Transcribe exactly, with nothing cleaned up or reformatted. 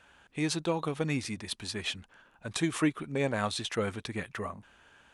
He is a dog of an easy disposition and too frequently allows his drover to get drunk.